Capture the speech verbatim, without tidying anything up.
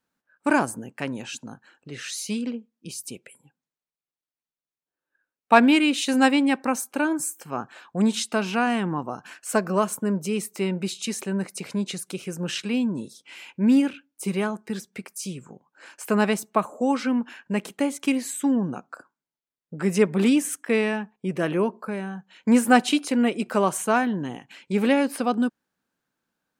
В разной, конечно, лишь силе и степени. По мере исчезновения пространства, уничтожаемого согласным действием бесчисленных технических измышлений, мир терял перспективу, становясь похожим на китайский рисунок, где близкое и далекое, незначительное и колоссальное являются в одной